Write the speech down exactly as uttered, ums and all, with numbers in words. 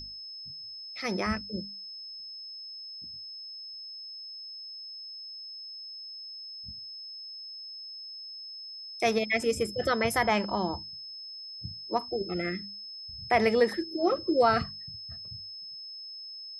หายากอยู่แต่เยนาซิสซิสก็จะไม่แสดงออกว่ากลัวนะแต่ลึกๆคือกลัวกลัว